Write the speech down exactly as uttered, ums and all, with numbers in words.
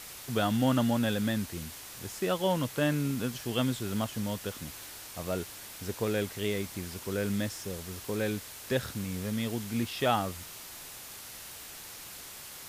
בהמון המון אלמנטים. ו-סי אר או נותן איזשהו רמז שזה משהו מאוד טכני. אבל זה כולל קריאייטיב, זה כולל מסר, וזה כולל טכני ומהירות גלישה.